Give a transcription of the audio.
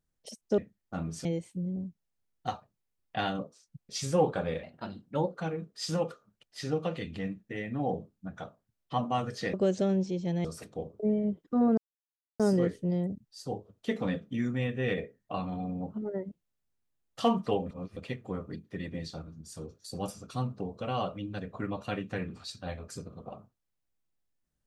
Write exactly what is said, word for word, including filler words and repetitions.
ちょっと、なんですよ。ですね。あ、あの、静岡で、あのローカル、静岡、静岡県限定の、なんか、ハンバーグチェーン。ご存知じゃない。そこ。えー、そうなんですね。そう。結構ね、有名で、あのーはい、関東の方が結構よく行ってるイメージあるんですよ。そう、わざわざ関東からみんなで車借りたりとかして大学生とかが。